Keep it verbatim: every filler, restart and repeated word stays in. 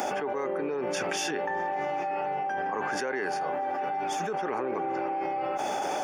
수표가 끝나는 즉시 바로 그 자리에서 수개표를 하는 겁니다.